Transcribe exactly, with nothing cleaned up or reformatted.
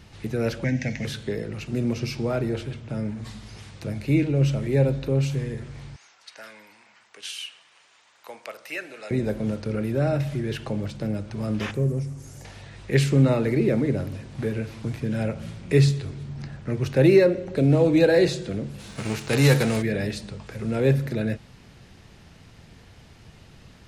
Y te das cuenta pues que los mismos usuarios están tranquilos, abiertos, eh, están pues compartiendo la vida con naturalidad y ves cómo están actuando todos. Es una alegría muy grande ver funcionar esto. Nos gustaría que no hubiera esto, ¿no? Nos gustaría que no hubiera esto, pero una vez que la